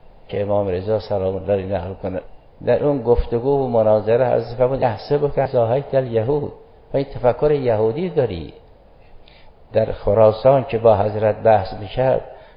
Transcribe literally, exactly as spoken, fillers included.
که امام رضا سلام الله علیه نقل کنه در اون گفتگو و مناظره عرض فرمود احسبک زاهیت الیهود و این تفکر یهودی داری. در خراسان که با حضرت بحث میکرد